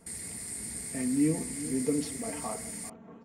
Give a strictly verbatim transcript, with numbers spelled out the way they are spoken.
and knew rhythms by heart.